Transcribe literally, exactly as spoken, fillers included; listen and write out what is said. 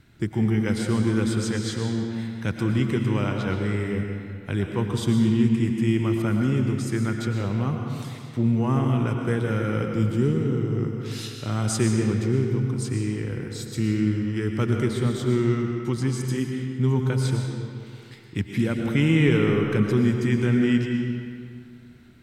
des congrégations, des associations catholiques. J'avais à l'époque ce milieu qui était ma famille, donc c'est naturellement pour moi l'appel de Dieu à servir Dieu. Donc c'est, il n'y avait pas de question à se poser, c'était une vocation. Et puis après, quand on était dans les